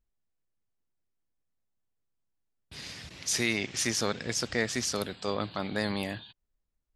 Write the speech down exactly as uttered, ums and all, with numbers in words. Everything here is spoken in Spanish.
Sí, sí, sobre eso que decís, sobre todo en pandemia.